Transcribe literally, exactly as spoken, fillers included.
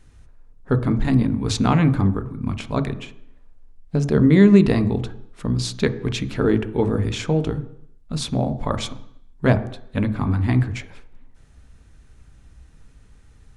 Her companion was not encumbered with much luggage, as there merely dangled from a stick which he carried over his shoulder a small parcel, wrapped in a common handkerchief.